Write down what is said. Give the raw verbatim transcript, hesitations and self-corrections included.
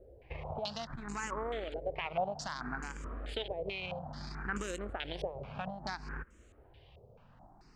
เพียงได้พิมพ์ว่าโอ้แล้วก็ตามด้วยเลขสามนะครับส่งไปที่นัมเบอร์หนึ่งสามหนึ่งสองตอนนี้ก็